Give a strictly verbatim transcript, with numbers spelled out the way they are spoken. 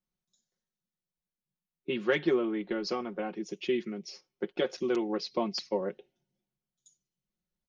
He regularly goes on about his achievements, but gets little response for it.